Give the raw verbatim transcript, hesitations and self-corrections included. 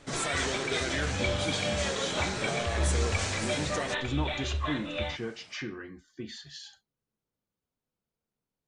Does not disprove the Church-Turing thesis.